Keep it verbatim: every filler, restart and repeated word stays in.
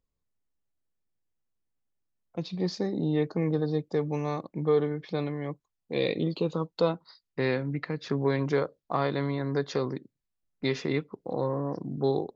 Açıkçası yakın gelecekte buna böyle bir planım yok. Ee, ilk etapta e, birkaç yıl boyunca ailemin yanında çalı yaşayıp o, bu